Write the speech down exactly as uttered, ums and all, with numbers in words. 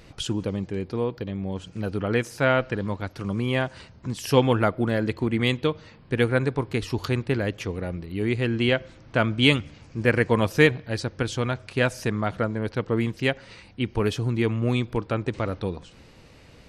absolutamente de todo. Tenemos naturaleza, tenemos gastronomía, somos la cuna del descubrimiento, pero es grande porque su gente la ha hecho grande. Y hoy es el día también de reconocer a esas personas que hacen más grande nuestra provincia, y por eso es un día muy importante para todos.